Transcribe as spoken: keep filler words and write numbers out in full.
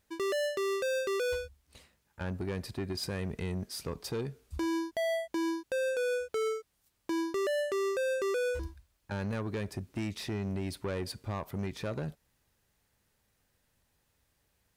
And we're going to do the same in slot two. And now we're going to detune these waves apart from each other.